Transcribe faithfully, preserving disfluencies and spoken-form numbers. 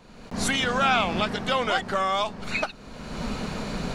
See you around like a donut, what? Carl.